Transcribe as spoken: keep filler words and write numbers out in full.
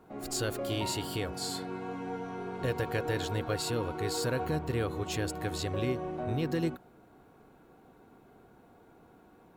в Цавкииси-Хиллз. Это коттеджный поселок из сорока трёх участков земли недалеко